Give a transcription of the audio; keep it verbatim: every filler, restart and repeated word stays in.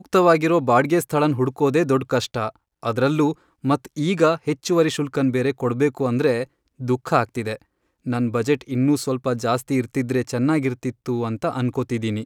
ಸೂಕ್ತವಾಗಿರೋ ಬಾಡ್ಗೆ ಸ್ಥಳನ್ ಹುಡ್ಕೋದೇ ದೊಡ್ ಕಷ್ಟ, ಅದ್ರಲ್ಲೂ ಮತ್ ಈಗ ಹೆಚ್ಚುವರಿ ಶುಲ್ಕನ್ ಬೇರೆ ಕೊಡ್ಬೇಕು ಅಂದ್ರೆ ದುಃಖ ಆಗ್ತಿದೆ. ನನ್ ಬಜೆಟ್ ಇನ್ನೂ ಸ್ವಲ್ಪ ಜಾಸ್ತಿ ಇರ್ತಿದ್ರೆ ಚೆನ್ನಾಗಿರ್ತಿತ್ತು ಅಂತ ಅನ್ಕೋತಿದೀನಿ.